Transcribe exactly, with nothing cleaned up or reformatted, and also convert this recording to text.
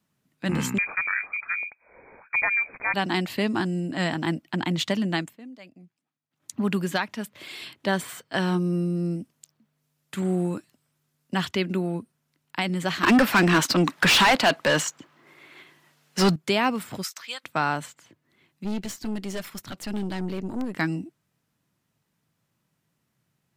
Wenn das nicht an einen Film, an, äh, an, ein, an eine Stelle in deinem Film denken, wo du gesagt hast, dass ähm, du, nachdem du eine Sache angefangen hast und gescheitert bist, so derbe frustriert warst. Wie bist du mit dieser Frustration in deinem Leben umgegangen?